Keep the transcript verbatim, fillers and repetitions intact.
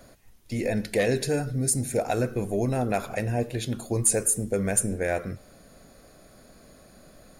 Die Entgelte müssen für alle Bewohner nach einheitlichen Grundsätzen bemessen werden.